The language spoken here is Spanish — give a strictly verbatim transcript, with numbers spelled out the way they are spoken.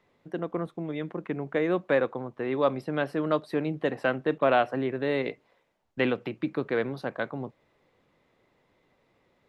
no conozco muy bien porque nunca he ido, pero como te digo, a mí se me hace una opción interesante para salir de, de lo típico que vemos acá como